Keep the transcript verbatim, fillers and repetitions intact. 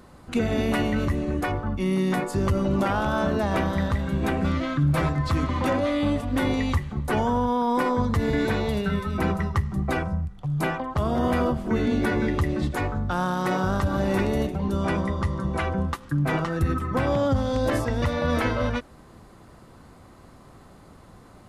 Came into my life and you gave me warning of which I ignored, but it wasn't.